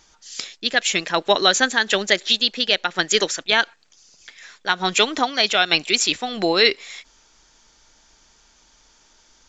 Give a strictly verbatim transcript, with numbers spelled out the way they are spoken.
以及全球國內生產總值 G D P 嘅百分之六十一。南韓總統李在明主持峰會。